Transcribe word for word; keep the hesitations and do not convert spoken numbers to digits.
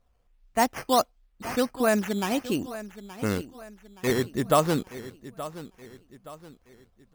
That's what silkworms are making. Mm. It, it doesn't. It, it doesn't. It, it doesn't. It, it doesn't.